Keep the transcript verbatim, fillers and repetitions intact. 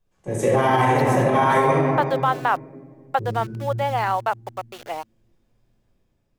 แต่เสียดายเสียดายปัจจุบันแบบปัจจุบันพูดได้แล้วแบบปกติแล้ว